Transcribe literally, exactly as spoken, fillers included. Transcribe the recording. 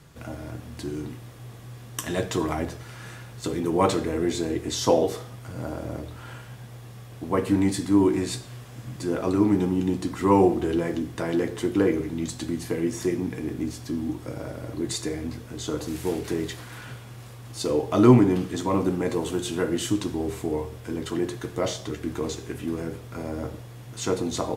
uh, the electrolyte. So in the water there is a, a salt. Uh, what you need to do is the aluminum, you need to grow the dielectric layer. It needs to be very thin and it needs to uh, withstand a certain voltage. So aluminum is one of the metals which is very suitable for electrolytic capacitors, because if you have uh, certain salt